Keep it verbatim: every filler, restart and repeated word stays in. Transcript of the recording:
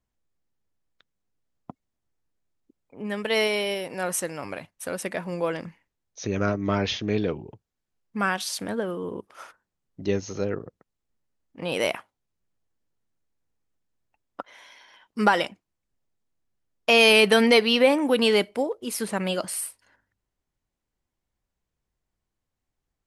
Nombre de... No lo sé el nombre, solo sé que es un golem. Se llama Marshmallow. Marshmallow. Yes, sir. Ni idea. Vale. Eh, ¿dónde viven Winnie the Pooh y sus amigos?